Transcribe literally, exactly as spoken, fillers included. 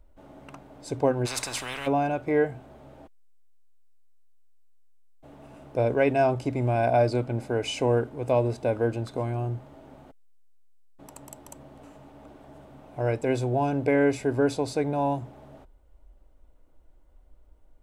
support and resistance radar line up here. But right now I'm keeping my eyes open for a short with all this divergence going on. Alright, there's one bearish reversal signal.